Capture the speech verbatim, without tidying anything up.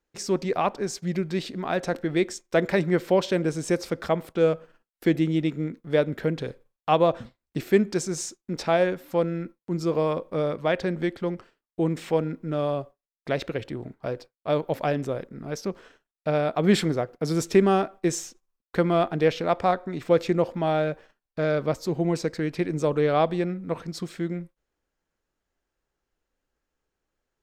so die Art ist, wie du dich im Alltag bewegst, dann kann ich mir vorstellen, dass es jetzt verkrampfter für denjenigen werden könnte. Aber ich finde, das ist ein Teil von unserer äh, Weiterentwicklung und von einer Gleichberechtigung halt, auf allen Seiten, weißt du? Äh, aber wie schon gesagt, also das Thema ist, können wir an der Stelle abhaken. Ich wollte hier noch mal äh, was zur Homosexualität in Saudi-Arabien noch hinzufügen.